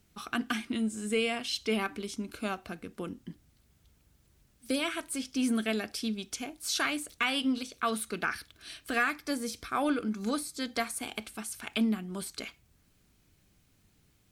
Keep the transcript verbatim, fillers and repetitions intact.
auch an einen sehr sterblichen Körper gebunden. Wer hat sich diesen Relativitätsscheiß eigentlich ausgedacht? Fragte sich Paul und wusste, dass er etwas verändern musste.